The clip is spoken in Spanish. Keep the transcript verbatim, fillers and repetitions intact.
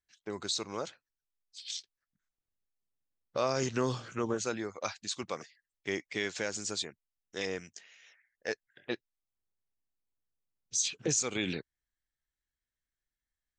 Tengo que estornudar. Ay, no, no me salió. Ah, discúlpame. Qué, qué fea sensación. Em, eh, eh, es es horrible.